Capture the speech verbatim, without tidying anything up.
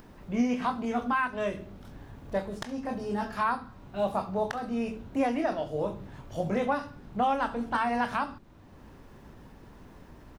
ดีครับดีมากๆเลยจากุซซี่ก็ดีนะครับเออฝักบัวก็ดีเตียงนี่แบบโอ้โหผมเรียกว่านอนหลับเป็นตายเลยละครับ